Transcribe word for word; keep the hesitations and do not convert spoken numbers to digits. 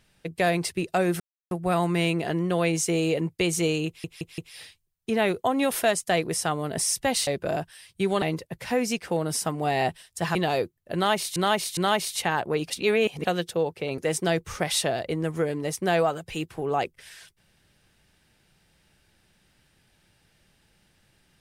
are going to be overwhelming and noisy and busy. You know, on your first date with someone, especially sober, you want to find a cozy corner somewhere to have, you know, a nice, nice, nice chat where you, you're hearing each other talking. There's no pressure in the room. There's no other people like